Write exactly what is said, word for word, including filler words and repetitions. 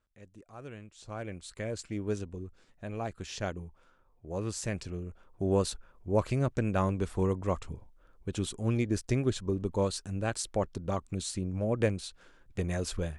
At the other end, silent, scarcely visible, and like a shadow, was a sentinel who was walking up and down before a grotto, which was only distinguishable because in that spot the darkness seemed more dense than elsewhere.